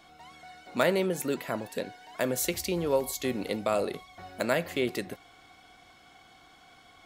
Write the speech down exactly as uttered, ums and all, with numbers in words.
My name is Luke Hamilton. I'm a sixteen year old student in Bali, and I created the